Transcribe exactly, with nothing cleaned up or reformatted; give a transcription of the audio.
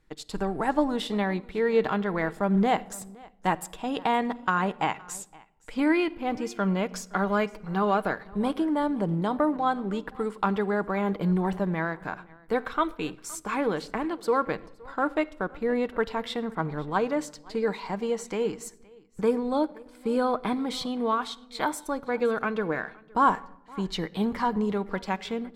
to the revolutionary period underwear from Knix. That's K N I X. Period panties from Knix are like no other, making them the number one leak-proof underwear brand in North America. They're comfy, stylish, and absorbent, perfect for period protection from your lightest to your heaviest days. They look, feel, and machine wash just like regular underwear, but feature incognito protection